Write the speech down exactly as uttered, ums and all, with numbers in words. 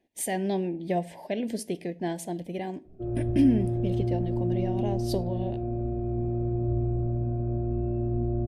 Sen om jag själv får sticka ut näsan lite grann, vilket jag nu kommer att göra, så